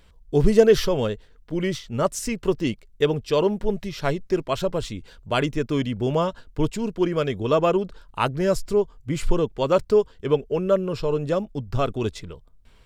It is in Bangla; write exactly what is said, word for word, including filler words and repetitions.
অভিযানের সময় পুলিশ নাৎসি প্রতীক এবং চরমপন্থী সাহিত্যের পাশাপাশি বাড়িতে তৈরি বোমা, প্রচুর পরিমাণে গোলাবারুদ, আগ্নেয়াস্ত্র, বিস্ফোরক পদার্থ এবং অন্যান্য সরঞ্জাম উদ্ধার করেছিল।